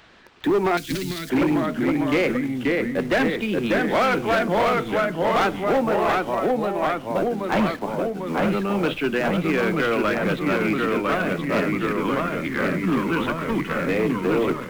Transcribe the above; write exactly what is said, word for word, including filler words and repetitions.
Too much, too much, too much, gay, Adamski, work like horse, like horse, woman, like woman, like woman, like woman. I don't know, Mister Adamski, a girl like that's not easy to like, that's not easy to like. There's a clue.